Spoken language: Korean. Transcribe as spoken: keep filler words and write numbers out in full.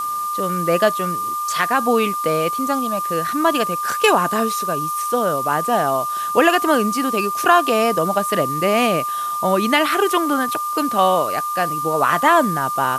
좀 내가 좀 작아 보일 때 팀장님의 그 한마디가 되게 크게 와닿을 수가 있어요. 맞아요. 원래 같으면 은지도 되게 쿨하게 넘어갔을 앤데 어, 이날 하루 정도는 조금 더 약간 뭐가 와닿았나 봐.